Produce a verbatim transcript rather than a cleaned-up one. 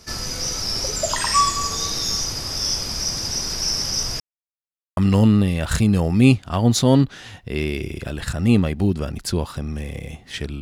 אמנון אחי נעמי אהרונסון, הלחנים, העיבוד והניצוח הם של